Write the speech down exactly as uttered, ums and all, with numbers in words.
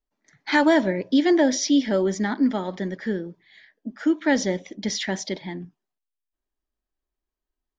However, even though Siho was not involved in the coup, Kouprasith distrusted him.